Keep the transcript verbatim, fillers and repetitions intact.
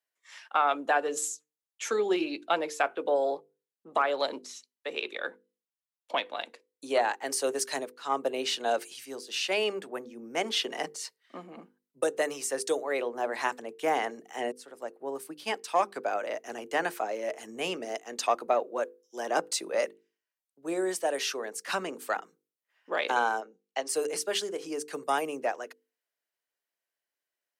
Um, that is truly unacceptable, violent behavior, point blank. Yeah, and so this kind of combination of he feels ashamed when you mention it, mm-hmm. but then he says, don't worry, it'll never happen again. And it's sort of like, well, if we can't talk about it and identify it and name it and talk about what led up to it, where is that assurance coming from? Right. Um, and so especially that he is combining that, like,